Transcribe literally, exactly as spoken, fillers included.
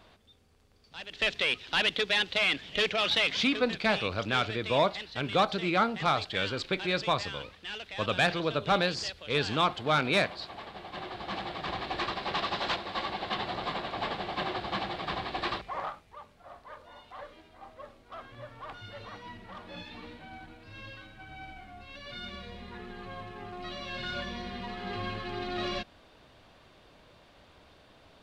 I bid fifty. I bid two pound ten. Two twelve six. Sheep and cattle have now to be bought and got to the young pastures as quickly as possible. For the battle with the pumice is not won yet.